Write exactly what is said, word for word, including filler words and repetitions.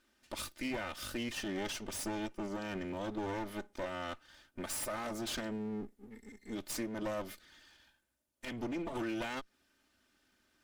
המשפחתי הכי שיש בסרט הזה. אני מאוד אוהב את המסע הזה שהם יוצאים אליו. הם בונים עולם